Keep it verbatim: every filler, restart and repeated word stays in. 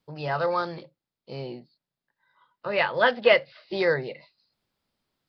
The other one is, oh yeah, let's get serious.